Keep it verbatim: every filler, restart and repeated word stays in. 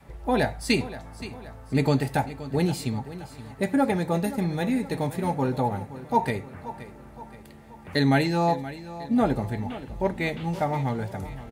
Hola, sí, Hola, sí. Me contestás. Contestá. Buenísimo. Buenísimo. Espero que me conteste mi marido y te confirmo por el tobogán. Ok. El marido no le confirmó, porque nunca más me habló esta mía.